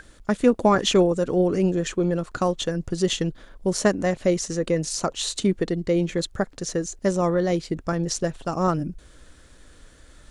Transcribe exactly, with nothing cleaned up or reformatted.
I feel quite sure that all English women of culture and position will set their faces against such stupid and dangerous practices as are related by Miss Leffler Arnhem.